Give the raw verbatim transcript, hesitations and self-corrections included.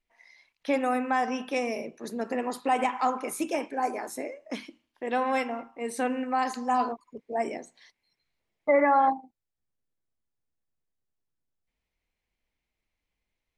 que no en Madrid, que pues no tenemos playa, aunque sí que hay playas, ¿eh? Pero bueno, eh, son más lagos que playas. Pero